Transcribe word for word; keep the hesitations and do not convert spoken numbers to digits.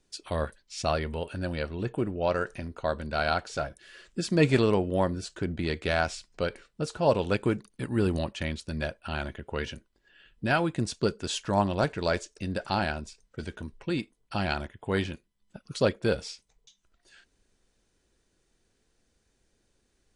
are soluble. And then we have liquid water and carbon dioxide. This may get a little warm. This could be a gas, but let's call it a liquid. It really won't change the net ionic equation. Now we can split the strong electrolytes into ions for the complete ionic equation. That looks like this.